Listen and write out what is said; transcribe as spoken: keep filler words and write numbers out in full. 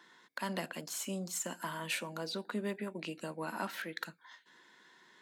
kandi akagisingisa aha nshonga z'okwiba eby'obugiiga bwa Africa.